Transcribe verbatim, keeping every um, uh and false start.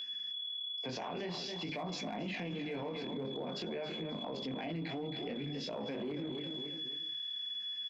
Das alles, die ganzen Einschränkungen, die er hat, über Bord zu werfen, aus dem einen Grund, er will das auch erleben,